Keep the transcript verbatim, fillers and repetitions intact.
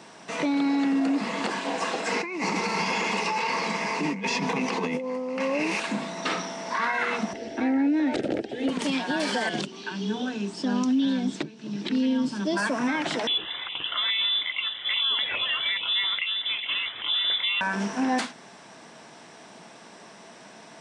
Spin. Mission complete. I remember, you can't use that. So I'll need to use this one actually. Okay.